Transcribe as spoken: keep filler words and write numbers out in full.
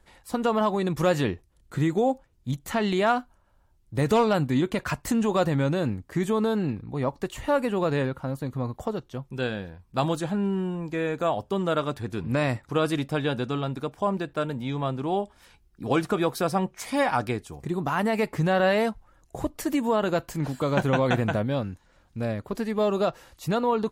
선점을 하고 있는 브라질, 그리고 이탈리아, 네덜란드 이렇게 같은 조가 되면은 그 조는 뭐 역대 최악의 조가 될 가능성이 그만큼 커졌죠. 네. 나머지 한 개가 어떤 나라가 되든 네. 브라질, 이탈리아, 네덜란드가 포함됐다는 이유만으로 월드컵 역사상 최악의 조. 그리고 만약에 그 나라에 코트디부아르 같은 국가가 들어가게 된다면 네, 코트디부아르가 지난 월드